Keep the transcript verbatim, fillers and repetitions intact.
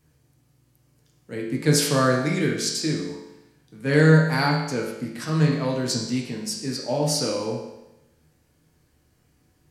Right? Because for our leaders too, their act of becoming elders and deacons is also